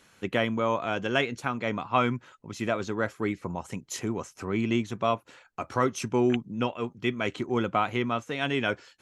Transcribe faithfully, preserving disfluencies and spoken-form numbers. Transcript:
the game well. Uh, the Leighton Town game at home, obviously that was a referee from I think two or three leagues above, approachable, not didn't make it all about him. I think, and you know,